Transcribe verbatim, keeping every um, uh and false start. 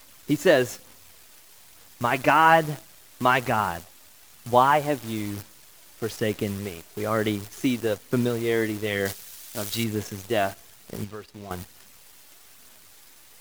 He says, "My God, my God, why have you forsaken me?" We already see the familiarity there of Jesus' death in verse one.